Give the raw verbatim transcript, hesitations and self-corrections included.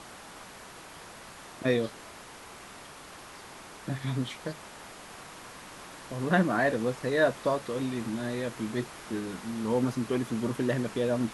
ايوه. مش فاهم. والله ما عارف، بس هي بتقعد تقول لي ان هي في البيت، اللي هو مثلا تقول لي في الظروف اللي احنا فيها ده